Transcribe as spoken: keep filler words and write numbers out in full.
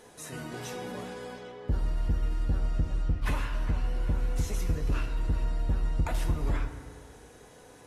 Say what you want. Ha! Sexy with the pop. I just wanna rock.